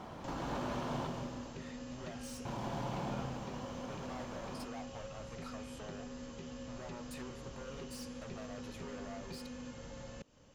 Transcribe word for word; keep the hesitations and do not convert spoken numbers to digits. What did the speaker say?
Yes. When I got to that point, I think I thought one or two of the birds, and then I just realised